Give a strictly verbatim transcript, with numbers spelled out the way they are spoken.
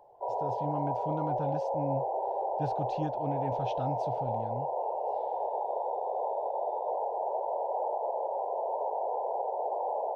ist das, wie man mit Fundamentalisten diskutiert, ohne den Verstand zu verlieren.